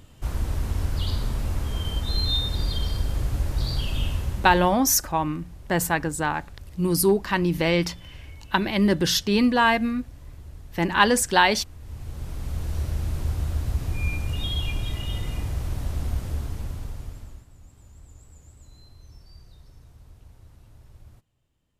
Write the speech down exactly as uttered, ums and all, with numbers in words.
Balance kommen, besser gesagt. Nur so kann die Welt am Ende bestehen bleiben, wenn alles gleich